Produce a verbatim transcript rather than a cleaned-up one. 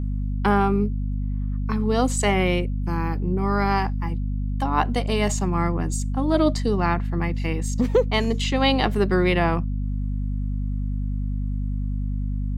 Um, I will say that, Nora, I thought the A S M R was a little too loud for my taste, and the chewing of the burrito